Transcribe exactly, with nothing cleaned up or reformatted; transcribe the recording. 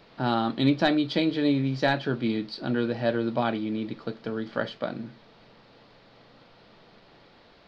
Um, anytime you change any of these attributes under the head or the body, you need to click the refresh button.